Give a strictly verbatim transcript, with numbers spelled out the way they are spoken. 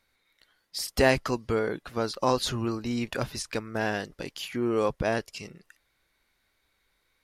Stackelberg was also relieved of his command by Kuro Opatkin.